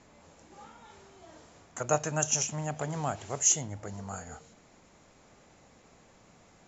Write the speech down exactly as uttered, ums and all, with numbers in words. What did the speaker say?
когда ты начнешь меня понимать вообще не понимаю